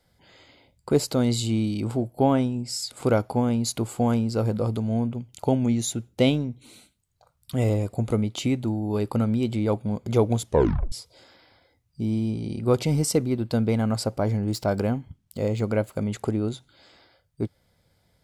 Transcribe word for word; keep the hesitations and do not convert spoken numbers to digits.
questões de vulcões, furacões, tufões ao redor do mundo, como isso tem é, comprometido a economia de, algum, de alguns países. E igual eu tinha recebido também na nossa página do Instagram, é, Geograficamente Curioso,